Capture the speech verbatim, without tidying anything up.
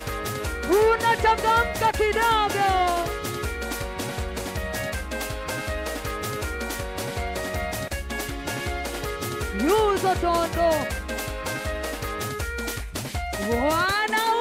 unachangamka kidogo. Yuzo tondo. Wana